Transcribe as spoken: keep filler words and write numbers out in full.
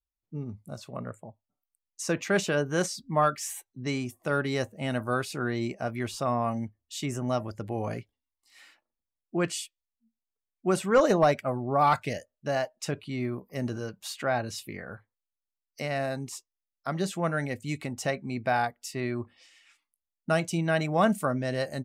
Mm, that's wonderful. So Trisha, this marks the thirtieth anniversary of your song, She's in Love with the Boy, which was really like a rocket that took you into the stratosphere. And I'm just wondering if you can take me back to nineteen ninety-one for a minute and